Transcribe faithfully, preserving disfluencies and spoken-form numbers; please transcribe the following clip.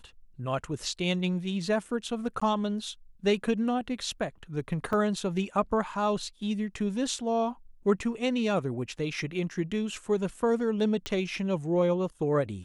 notwithstanding these efforts of the Commons, they could not expect the concurrence of the Upper House either to this law or to any other which they should introduce for the further limitation of royal authority.